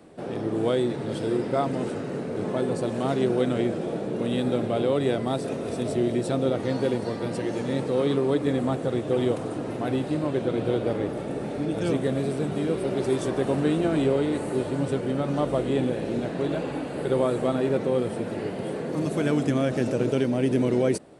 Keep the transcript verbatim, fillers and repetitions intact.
En Uruguay nos educamos de espaldas al mar y es bueno ir poniendo en valor y además sensibilizando a la gente a la importancia que tiene esto. Hoy el Uruguay tiene más territorio marítimo que territorio terrestre. Así que en ese sentido fue que se hizo este convenio y hoy pusimos el primer mapa aquí en la, en la escuela, pero van a ir a todos los institutos. ¿Cuándo fue la última vez que el territorio marítimo uruguayo